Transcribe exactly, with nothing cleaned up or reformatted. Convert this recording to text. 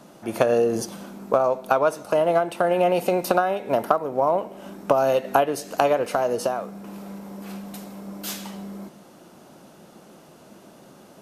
because, well, I wasn't planning on turning anything tonight, and I probably won't, but I just, I gotta try this out.